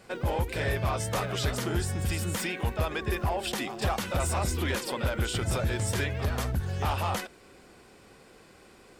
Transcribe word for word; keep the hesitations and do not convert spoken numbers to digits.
Okay, was dann? Du schenkst mir höchstens diesen Sieg und damit den Aufstieg. Tja, das hast du jetzt von deinem Beschützerinstinkt. Aha.